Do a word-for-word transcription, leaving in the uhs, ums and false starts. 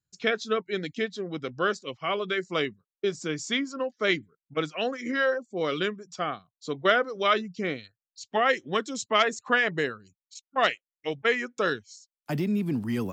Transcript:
catching up in the kitchen with a burst of holiday flavor. It's a seasonal favorite, but it's only here for a limited time, so grab it while you can. Sprite Winter Spice Cranberry. Sprite, obey your thirst. I didn't even realize